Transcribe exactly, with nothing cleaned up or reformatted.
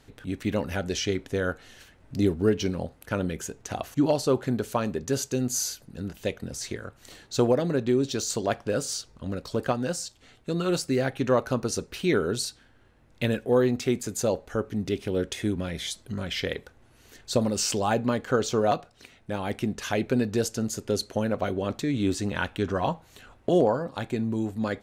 If you don't have the shape there, the original kind of makes it tough. You also can define the distance and the thickness here. So what I'm going to do is just select this. I'm going to click on this. You'll notice the AccuDraw compass appears and it orientates itself perpendicular to my, my shape. So I'm going to slide my cursor up. Now I can type in a distance at this point if I want to using AccuDraw, or I can move my